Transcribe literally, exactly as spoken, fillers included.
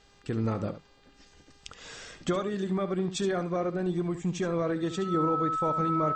kelinadi. Joriy yil yigirma birinchi yanvardan yigirma uchinchi yanvargacha Yevropa Ittifoqining